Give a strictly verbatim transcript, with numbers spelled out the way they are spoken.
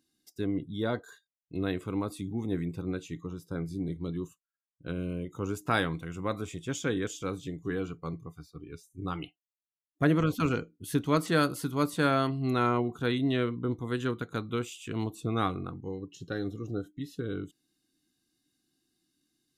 z tym, jak na informacji głównie w internecie i korzystając z innych mediów yy, korzystają. Także bardzo się cieszę i jeszcze raz dziękuję, że pan profesor jest z nami. Panie profesorze, sytuacja, sytuacja na Ukrainie, bym powiedział, taka dość emocjonalna, bo czytając różne wpisy